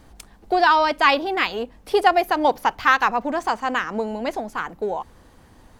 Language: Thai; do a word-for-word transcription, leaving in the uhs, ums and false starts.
กูจะเอาใจที่ไหนที่จะไปสงบศรัทธากับพระพุทธศาสนามึงมึงไม่สงสารกู